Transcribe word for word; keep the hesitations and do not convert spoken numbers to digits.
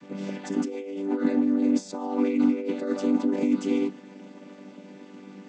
Today we're reviewing Psalm eighty-eight, thirteen through eighteen.